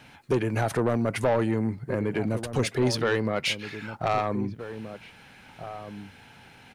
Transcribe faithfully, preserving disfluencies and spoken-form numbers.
they didn't have to run much volume, and they didn't have to push pace very much. Um,